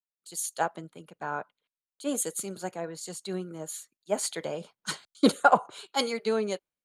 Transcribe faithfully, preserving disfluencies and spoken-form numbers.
just stop and think about, geez, it seems like I was just doing this yesterday, you know, and you're doing it